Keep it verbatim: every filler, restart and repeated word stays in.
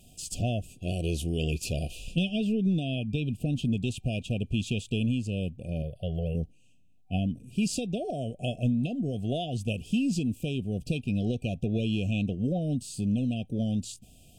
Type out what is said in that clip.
It's tough. That is really tough. Yeah, I was reading uh, David French in the Dispatch had a piece yesterday, and he's a, a, a lawyer. Um, he said there are a, a number of laws that he's in favor of taking a look at, the way you handle warrants and no-knock warrants.